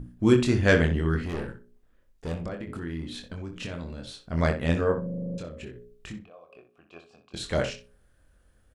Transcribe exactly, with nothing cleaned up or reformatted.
Would to heaven you were here. Then by degrees and with gentleness I might enter a subject too delicate for distant discussion.